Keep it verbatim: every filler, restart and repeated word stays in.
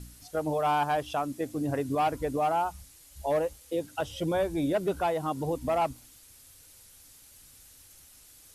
क्रम हो रहा है शांति कुंज हरिद्वार के द्वारा, और एक अश्वमेध यज्ञ का यहाँ बहुत बड़ा